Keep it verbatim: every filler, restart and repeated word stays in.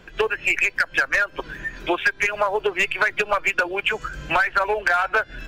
todo esse recapeamento, você tem uma rodovia que vai ter uma vida útil mais alongada